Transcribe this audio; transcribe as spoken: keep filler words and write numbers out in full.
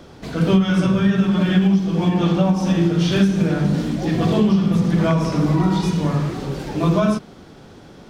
Которое заповедовали ему, чтобы он дождался их отшествия и потом уже постригался на монашество.